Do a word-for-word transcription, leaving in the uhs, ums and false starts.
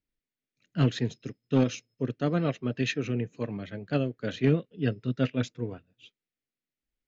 Els instructors portaven els mateixos uniformes en cada ocasió i en totes les trobades.